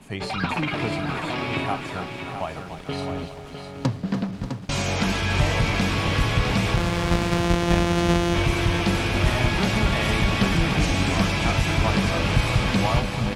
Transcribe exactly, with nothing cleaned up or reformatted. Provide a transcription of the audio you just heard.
facing two prisoners captured by the police.